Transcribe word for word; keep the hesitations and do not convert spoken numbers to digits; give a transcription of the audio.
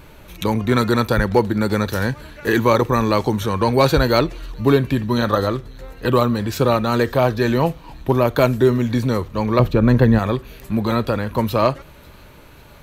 donc dina gën a tane bopp bi dina gën a tane et il va reprendre la compétition donc waa Sénégal bu leen tiit bu ngeen ragal Edouard Mendy sera dans les cages des Lions pour la CAN deux mille dix-neuf donc laf ca nañ ko ñaanal mu gën a tane comme ça